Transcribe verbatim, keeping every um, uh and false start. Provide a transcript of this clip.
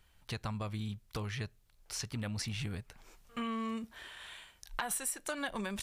tě tam baví to, že se tím nemusíš živit? Mm, asi si to neumím